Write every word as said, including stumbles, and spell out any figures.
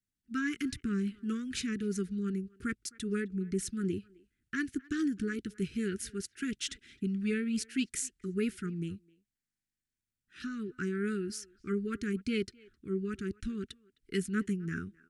By and by, long shadows of morning crept toward me dismally, and the pallid light of the hills was stretched in weary streaks away from me. How I arose, or what I did, or what I thought, is nothing now.